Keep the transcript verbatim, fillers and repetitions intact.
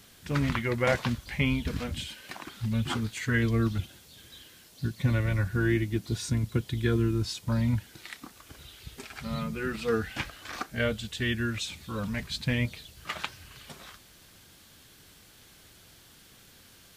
Still need to go back and paint a bunch, a bunch of the trailer, but we're kind of in a hurry to get this thing put together this spring. Uh, there's our agitators for our mix tank.